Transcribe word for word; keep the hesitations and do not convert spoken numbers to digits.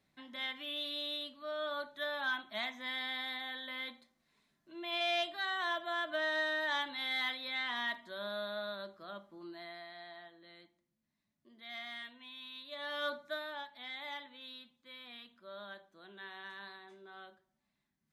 The weak votum ezelőtt még a babám eljárt a kapum előtt, de mióta elvitték katonának,